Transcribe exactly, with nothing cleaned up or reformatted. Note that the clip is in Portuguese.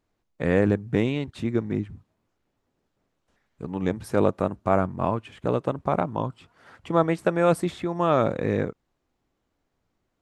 É, ela é bem antiga mesmo. Eu não lembro se ela tá no Paramount. Acho que ela tá no Paramount. Ultimamente também eu assisti uma. é,